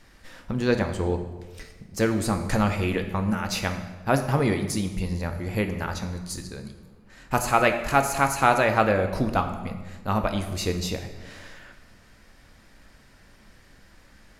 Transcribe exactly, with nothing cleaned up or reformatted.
他们就在讲说，在路上看到黑人，然后拿枪，他他们有一支影片是这样，有个黑人拿枪就指着你，他插在他他插在他的裤裆里面，然后把衣服掀起来。